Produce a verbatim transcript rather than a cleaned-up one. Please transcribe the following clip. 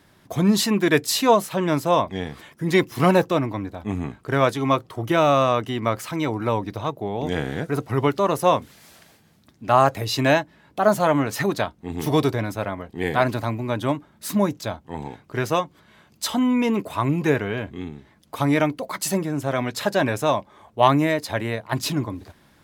권신들에 치여 살면서 네. 굉장히 불안에 떠는 겁니다. 음흠. 그래가지고 막 독약이 막 상에 올라오기도 하고 네. 그래서 벌벌 떨어서 나 대신에 다른 사람을 세우자. 음흠. 죽어도 되는 사람을. 네. 나는 좀 당분간 좀 숨어 있자. 어허. 그래서 천민 광대를 음. 광해랑 똑같이 생긴 사람을 찾아내서 왕의 자리에 앉히는 겁니다.